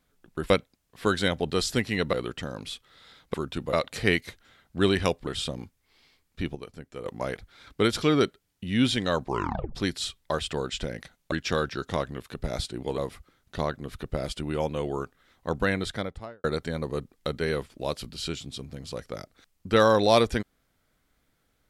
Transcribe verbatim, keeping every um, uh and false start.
But, for example, does thinking about other terms referred to about cake really help? There's some people that think that it might. But it's clear that using our brain depletes our storage tank. Recharge your cognitive capacity. We'll have cognitive capacity. We all know we're, our brain is kind of tired at the end of a, a day of lots of decisions and things like that. There are a lot of things